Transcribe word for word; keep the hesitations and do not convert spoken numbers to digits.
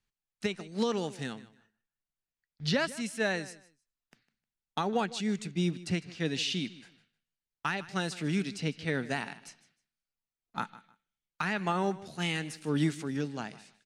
think little of him. Jesse says, I want you to be taking care of the sheep. I have plans for you to take care of that. I, I have my own plans for you, for your life.